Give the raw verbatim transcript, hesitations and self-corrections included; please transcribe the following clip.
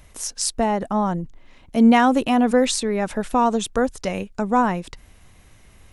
sped on, and now the anniversary of her father's birthday arrived.